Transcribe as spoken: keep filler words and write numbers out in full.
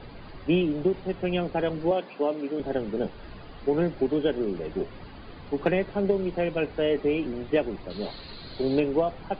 미 인도태평양 사령부와 주한미군 사령부는 오늘 보도자료를 내고 북한의 탄도미사일 발사에 대해 인지하고 있다며 동맹과